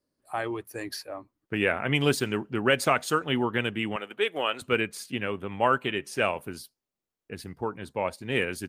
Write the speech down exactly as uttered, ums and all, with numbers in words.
I would think so. But yeah, I mean, listen, the, the Red Sox certainly were going to be one of the big ones, but it's, you know, the market itself is as important as Boston is. It's